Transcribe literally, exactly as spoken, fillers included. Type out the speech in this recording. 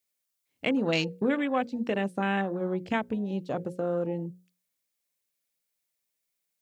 Anyway, we're rewatching Teresa. We're recapping each episode and